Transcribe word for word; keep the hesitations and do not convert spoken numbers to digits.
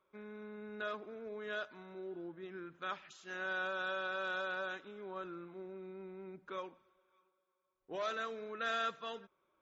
إنه يأمر بالفحشاء والمنكر ولولا فضل